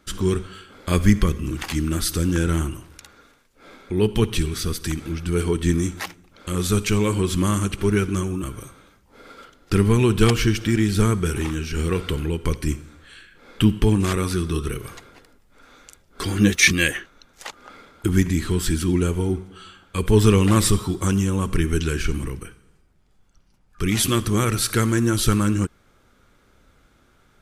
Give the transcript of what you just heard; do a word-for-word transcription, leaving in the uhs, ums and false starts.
skôr a vypadnúť, kým nastane ráno. Lopotil sa s tým už dve hodiny a začala ho zmáhať poriadna únava. Trvalo ďalšie štyri zábery, než hrotom lopaty tupo narazil do dreva. Konečne! Vydýchol si s úľavou a pozrel na sochu anjela pri vedľajšom hrobe. Prísna tvár z kameňa sa na ňo